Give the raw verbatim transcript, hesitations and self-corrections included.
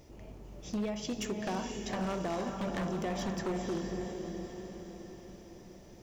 Hiyashi Chuka, Chana Dal, and Agedashi Tofu.